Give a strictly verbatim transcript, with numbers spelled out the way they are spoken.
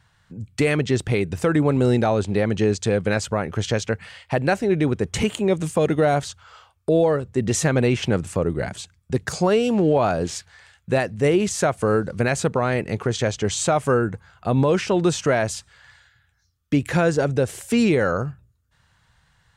damages paid, the thirty-one million dollars in damages to Vanessa Bryant and Chris Chester, had nothing to do with the taking of the photographs or the dissemination of the photographs. The claim was that they suffered, Vanessa Bryant and Chris Chester suffered emotional distress because of the fear